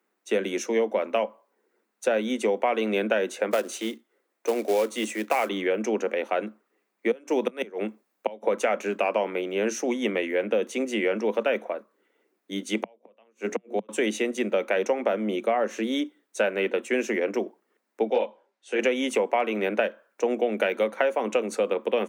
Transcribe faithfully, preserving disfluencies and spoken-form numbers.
建立输油管道。在一九八零年代前半期，中国继续大力援助着北韩，援助的内容包括价值达到每年数亿美元的经济援助和贷款，以及包括当时中国最先进的改装版米格二十一在内的军事援助。不过，随着一九八零年代中共改革开放政策的不断